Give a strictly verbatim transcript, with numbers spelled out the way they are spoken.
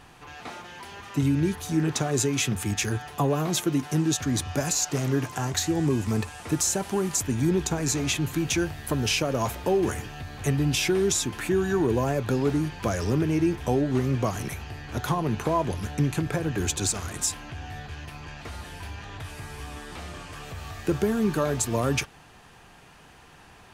The unique unitization feature allows for the industry's best standard axial movement that separates the unitization feature from the shutoff O-ring and ensures superior reliability by eliminating O-ring binding, a common problem in competitors' designs. The bearing guard's large